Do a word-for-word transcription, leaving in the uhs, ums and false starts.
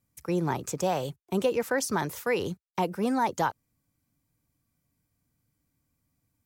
Greenlight today and get your first month free at greenlight dot com.